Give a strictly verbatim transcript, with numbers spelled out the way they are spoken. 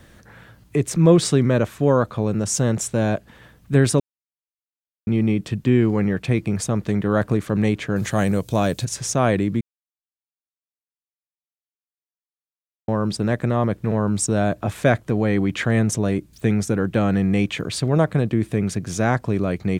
It's mostly metaphorical in the sense that there's a lot you need to do when you're taking something directly from nature and trying to apply it to society. Norms and economic norms that affect the way we translate things that are done in nature. So we're not going to do things exactly like nature.